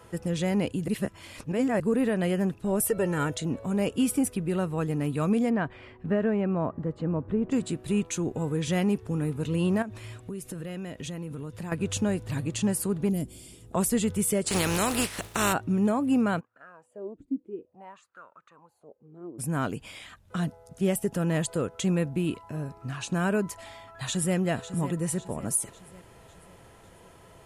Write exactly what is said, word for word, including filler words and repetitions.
žene Idrife, Melja je gurira na jedan poseban način. Ona je istinski bila voljena i omiljena. Verujemo da ćemo pričajući priču o ovoj ženi punoj vrlina, u isto vreme ženi vrlo tragičnoj, tragične sudbine, osvežiti sjećanja mnogih, a mnogima saopštiti nešto o čemu su malo znali. A jeste to nešto čime bi uh, naš narod, naša zemlja mogli da se ponose.